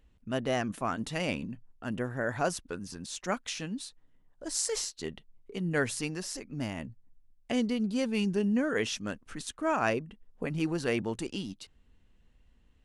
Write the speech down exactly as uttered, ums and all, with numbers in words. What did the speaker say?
Madame Fontaine, under her husband's instructions, assisted in nursing the sick man and in giving the nourishment prescribed when he was able to eat.